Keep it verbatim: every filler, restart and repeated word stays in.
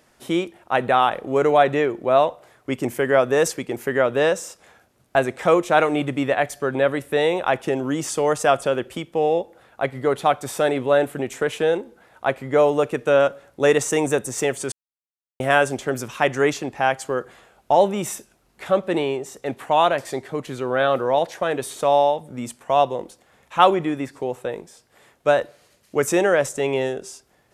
heat, I die. What do I do? Well, we can figure out this, we can figure out this. As a coach, I don't need to be the expert in everything. I can resource out to other people. I could go talk to Sunny Blend for nutrition. I could go look at the latest things that the San Francisco has in terms of hydration packs, where all these companies and products and coaches around are all trying to solve these problems, how we do these cool things. But what's interesting is